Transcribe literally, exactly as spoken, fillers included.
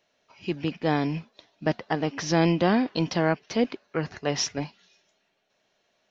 he began, but Alexander interrupted ruthlessly.